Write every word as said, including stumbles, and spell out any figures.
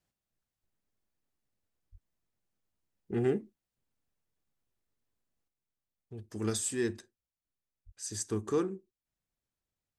Mhm. Pour la Suède, c'est Stockholm.